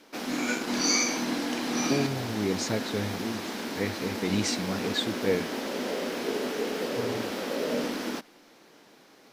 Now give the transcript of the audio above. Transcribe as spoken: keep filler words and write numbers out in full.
Uy, el saxo es, uf, es, es bellísimo, es súper.